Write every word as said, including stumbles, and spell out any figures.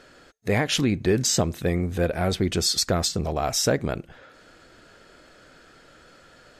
they actually did something that, as we just discussed in the last segment,